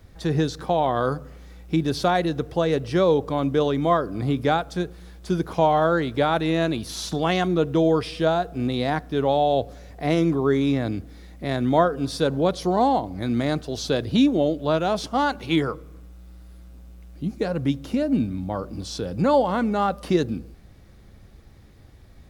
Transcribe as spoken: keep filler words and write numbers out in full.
to his car, he decided to play a joke on Billy Martin. He got to, to the car, he got in, he slammed the door shut, and he acted all angry, and, and Martin said, "What's wrong?" And Mantle said, "He won't let us hunt here." "You got to be kidding," Martin said. "No, I'm not kidding."